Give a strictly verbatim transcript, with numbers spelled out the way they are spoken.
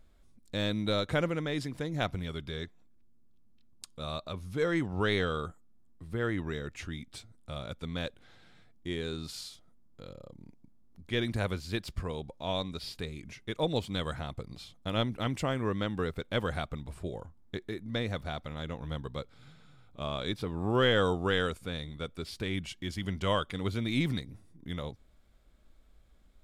And uh, kind of an amazing thing happened the other day. Uh, a very rare, very rare treat uh, at the Met is um, getting to have a Zitz probe on the stage. It almost never happens, and I'm I'm trying to remember if it ever happened before. It, it may have happened, I don't remember, but uh, it's a rare, rare thing that the stage is even dark, and it was in the evening, you know.